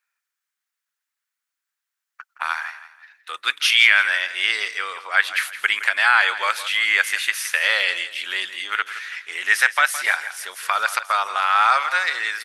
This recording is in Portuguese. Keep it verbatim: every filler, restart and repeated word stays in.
Ai, todo dia, né? E eu, a gente brinca, né? Ah, eu gosto de assistir série, de ler livro. Eles é passear. Se eu falo essa palavra, eles